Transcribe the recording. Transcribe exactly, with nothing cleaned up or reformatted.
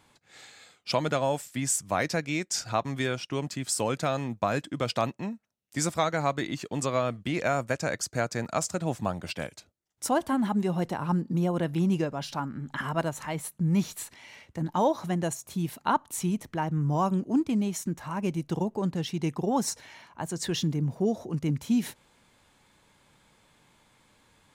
Schauen wir darauf, wie es weitergeht. Haben wir Sturmtief Soltan bald überstanden? Diese Frage habe ich unserer B R-Wetterexpertin Astrid Hofmann gestellt. Soltan haben wir heute Abend mehr oder weniger überstanden, aber das heißt nichts. Denn auch wenn das Tief abzieht, bleiben morgen und die nächsten Tage die Druckunterschiede groß, also zwischen dem Hoch und dem Tief.